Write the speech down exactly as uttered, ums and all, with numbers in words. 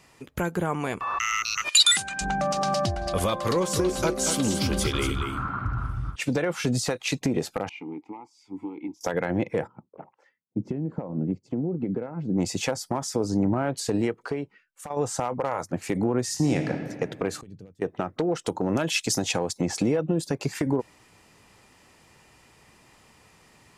программы. Вопросы от слушателей. Чеботарев шестьдесят четыре спрашивает вас в Инстаграме Эхо. Екатерина Михайловна, в Екатеринбурге граждане сейчас массово занимаются лепкой фаллосообразных фигур из снега. Это происходит в ответ на то, что коммунальщики сначала снесли одну из таких фигур,